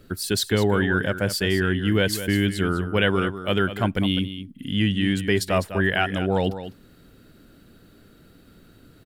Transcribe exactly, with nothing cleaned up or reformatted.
Cisco or your F S A or U S Foods or whatever other company you use based off where you're at in the world.